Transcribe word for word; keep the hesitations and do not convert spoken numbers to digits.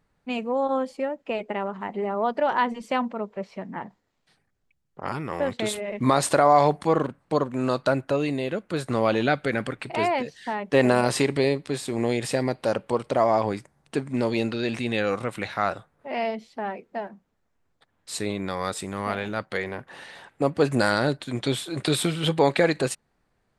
negocio que trabajarle a otro, así sea un profesional. Ah, no, entonces Entonces, más trabajo por, por no tanto dinero, pues no vale la pena porque pues de, de exacto, nada sirve pues uno irse a matar por trabajo y te- no viendo del dinero reflejado. exacto. Sí, no, así no vale Sí. la pena. No, pues nada, tú- entonces, entonces supongo que ahorita sí.